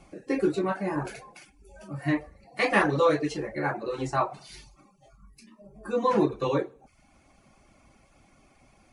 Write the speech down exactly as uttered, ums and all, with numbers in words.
tích cực trước mắt khách hàng. Okay. Cách làm của tôi, tôi chia sẻ cách làm của tôi như sau. Cứ mỗi buổi tối